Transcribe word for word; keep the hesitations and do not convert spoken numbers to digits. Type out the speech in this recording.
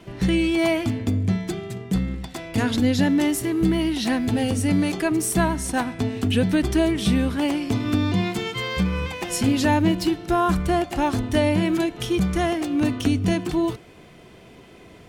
riez, car je n'ai jamais aimé, jamais aimé comme ça, ça, je peux te le jurer. Si jamais tu partais, partais, me quittais, me quittais pour